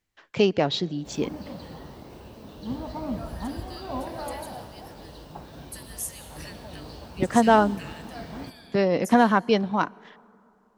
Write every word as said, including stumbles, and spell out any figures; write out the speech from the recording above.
可以表示理解。有看到，对，有看到他变化。